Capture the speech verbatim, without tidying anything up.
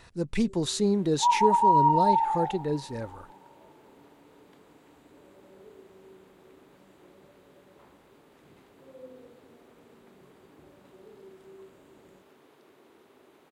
The people seemed as cheerful and light-hearted as ever.